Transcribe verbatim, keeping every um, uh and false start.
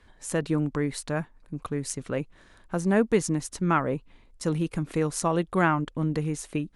said young Brewster conclusively, has no business to marry till he can feel solid ground under his feet.